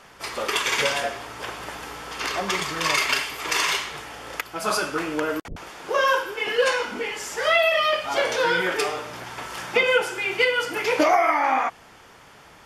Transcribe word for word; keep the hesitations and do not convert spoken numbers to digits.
Yeah. I'm just bringing up this. That's why I said bring whatever. Love me, love me, say that you love me. Use me, use me.